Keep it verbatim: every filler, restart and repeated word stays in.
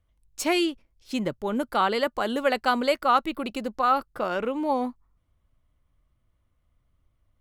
ச்சை, இந்த பொண்ணு காலைல பல்லு விளக்காமலே காப்பி குடிக்குதுப்பா, கருமம்.